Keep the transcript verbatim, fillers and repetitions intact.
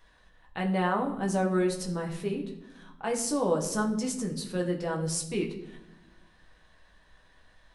And now, as I rose to my feet, I saw, some distance further down the spit,